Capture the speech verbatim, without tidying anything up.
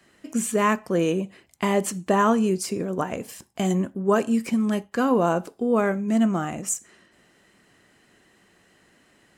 exactly adds value to your life and what you can let go of or minimize.